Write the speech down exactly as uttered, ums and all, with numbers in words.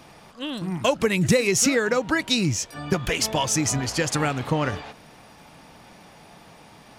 Mm. Opening day is here at O'Bricky's. The baseball season is just around the corner.